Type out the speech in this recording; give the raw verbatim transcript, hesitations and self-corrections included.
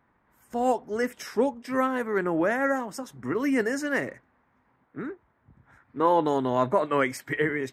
Forklift truck driver in a warehouse. That's brilliant, isn't it? Hmm? No, no, no. I've got no experience.